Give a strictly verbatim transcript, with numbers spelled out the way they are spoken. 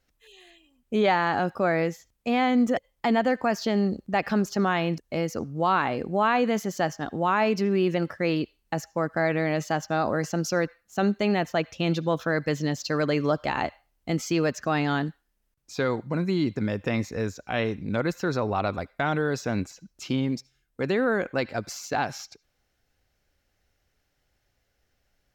Yeah, of course. And another question that comes to mind is why? Why this assessment? Why do we even create a scorecard or an assessment or some sort something that's like tangible for a business to really look at and see what's going on? So one of the the main things is I noticed there's a lot of like founders and s- teams where they were like obsessed